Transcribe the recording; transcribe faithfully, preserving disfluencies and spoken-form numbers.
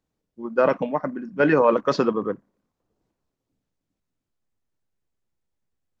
وده رقم واحد بالنسبه لي، هو لا كاسا de بابel.